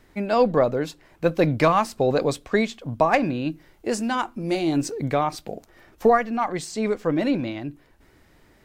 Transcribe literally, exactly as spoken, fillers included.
You know, brothers, that the gospel that was preached by me is not man's gospel. For I did not receive it from any man,